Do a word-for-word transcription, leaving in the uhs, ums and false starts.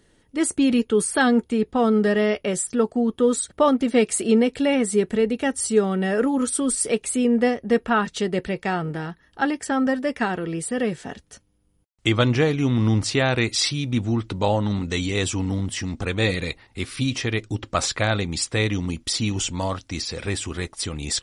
De Spiritus Sancti pondere est locutus, pontifex in ecclesiae predicatione rursus exinde de pace deprecanda. Alexander de Carolis refert. Evangelium nuntiare sibi vult bonum de Iesu nuntium prevere, efficere ut Paschale mysterium ipsius mortis resurrectionis